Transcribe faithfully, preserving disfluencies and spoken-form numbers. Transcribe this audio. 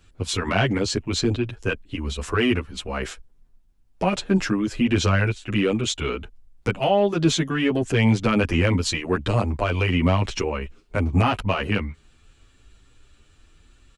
Of Sir Magnus it was hinted that he was afraid of his wife. But in truth he desired it to be understood that all the disagreeable things done at the embassy were done by Lady Mountjoy, and not by him.